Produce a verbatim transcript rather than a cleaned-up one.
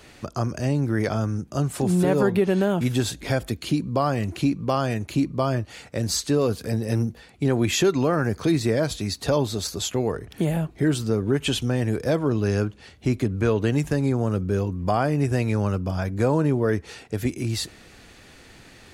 I'm angry. I'm unfulfilled. Never get enough. You just have to keep buying, keep buying, keep buying. And still, it's, and, and, you know, we should learn, Ecclesiastes tells us the story. Yeah. Here's the richest man who ever lived. He could build anything he want to build, buy anything he want to buy, go anywhere. If he, he's,